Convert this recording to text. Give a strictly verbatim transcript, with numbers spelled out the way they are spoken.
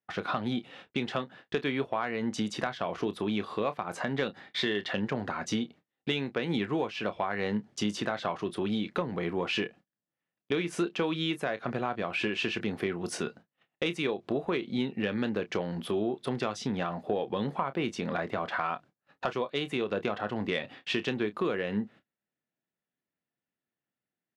是抗议，并称这对于华人及其他少数族裔合法参政是沉重打击，令本已弱势的华人及其他少数族裔更为弱势。刘易斯周一在堪培拉表示，事实并非如此。A S I O 不会因人们的种族、宗教信仰或文化背景来调查。他说 ，A S I O 的调查重点是针对个人